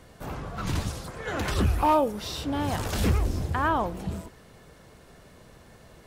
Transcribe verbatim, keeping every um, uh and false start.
Oh, snap. Ow.